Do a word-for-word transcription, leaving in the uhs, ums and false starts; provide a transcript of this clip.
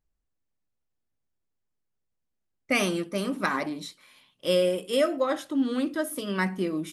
Tenho, tenho várias. É, eu gosto muito assim, Matheus.